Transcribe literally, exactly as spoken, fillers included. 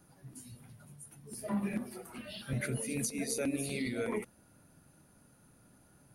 inshuti nziza ni nkibibabi